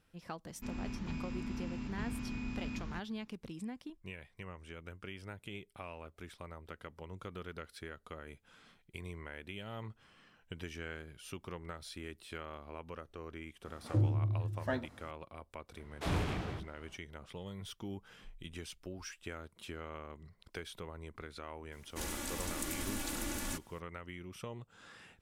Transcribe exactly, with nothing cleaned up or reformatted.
nechal testovať na covid devätnásť. Prečo? Máš nejaké príznaky? Nie, nemám žiadne príznaky, ale prišla nám taká ponuka do redakcie ako aj iným médiám, že súkromná sieť laboratórií, ktorá sa volá Alfa Medical a patrí medzi z najväčších na Slovensku, ide spúšťať testovanie pre záujemcov na koronavírus, koronavírusom.